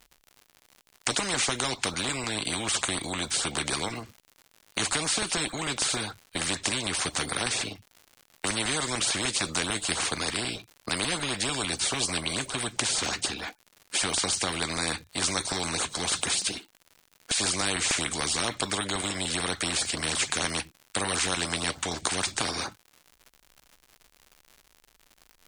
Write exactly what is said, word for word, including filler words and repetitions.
Потом я шагал по длинной и узкой улице Бабилона, и в конце этой улицы, в витрине фотографий, в неверном свете далеких фонарей, на меня глядело лицо знаменитого писателя, все составленное из наклонных плоскостей. Всезнающие глаза под роговыми европейскими очками провожали меня полквартала.